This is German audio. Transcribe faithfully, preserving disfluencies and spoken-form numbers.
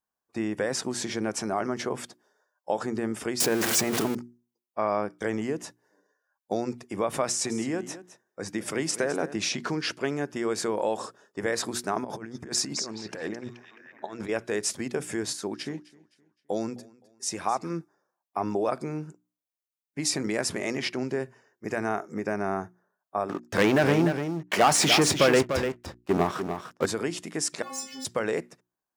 die weißrussische Nationalmannschaft auch in dem Freestyle-Zentrum äh, trainiert. Und ich war fasziniert. Also die Freestyler, die Skikunstspringer, die also auch, die Weißrussen haben auch Olympiasieger und Medaillenanwärter jetzt wieder für Sochi. Und sie haben am Morgen ein bisschen mehr als eine Stunde mit einer, mit einer äh, Trainerin klassisches, klassisches Ballett, Ballett gemacht. Also richtiges klassisches Ballett.